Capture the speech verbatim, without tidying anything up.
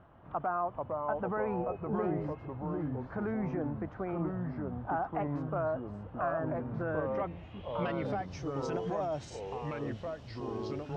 About, about at the very about, least, the very collusion between, collusion uh, between experts and, and experts, the drug uh, manufacturers, and at worst, manufacturers, and at